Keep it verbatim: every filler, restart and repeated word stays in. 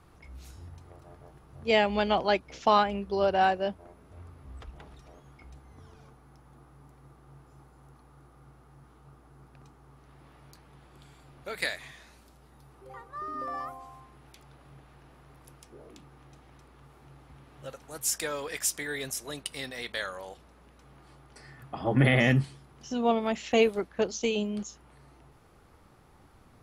Yeah, and we're not like farting blood either. Okay. Let, let's go experience Link in a barrel. Oh man. This is one of my favorite cutscenes.